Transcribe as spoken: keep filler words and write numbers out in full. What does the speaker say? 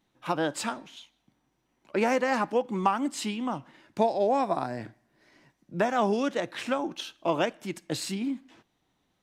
har været tavs. Og jeg i dag har brugt mange timer på at overveje, hvad der overhovedet er klogt og rigtigt at sige.